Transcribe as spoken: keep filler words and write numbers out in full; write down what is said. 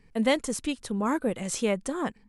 and then to speak to Margaret as he had done.